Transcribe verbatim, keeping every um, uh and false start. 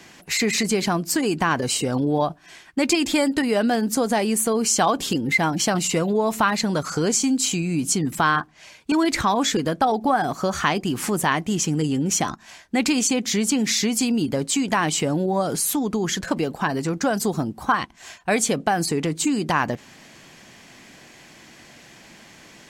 是世界上最大的漩涡。那这天，队员们坐在一艘小艇上，向漩涡发生的核心区域进发。因为潮水的倒灌和海底复杂地形的影响，那这些直径十几米的巨大漩涡速度是特别快的，就是转速很快，而且伴随着巨大的